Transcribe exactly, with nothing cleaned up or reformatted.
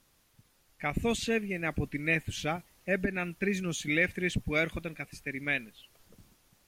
Καθώς έβγαινε από την αίθουσα, έμπαιναν τρεις νοσηλεύτριες που έρχονταν καθυστερημένες.